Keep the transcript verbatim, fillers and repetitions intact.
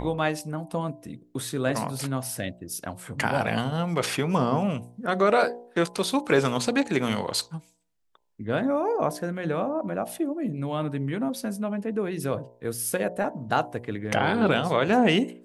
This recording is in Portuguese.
mas não tão antigo. O Silêncio dos Pronto. Inocentes. É um filme bom. Caramba, filmão. Agora eu tô surpreso, eu não sabia que ele ganhou o Oscar. Ganhou o Oscar de melhor, melhor filme no ano de mil novecentos e noventa e dois. Olha, eu sei até a data que ele ganhou o Caramba, Oscar. olha aí.